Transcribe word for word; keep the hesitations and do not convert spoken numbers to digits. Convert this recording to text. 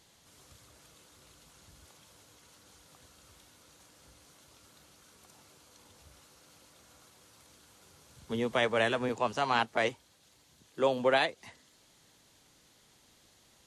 มันอยู่ไปบ่ได้แล้วมีความสามารถไปลงบ่ได้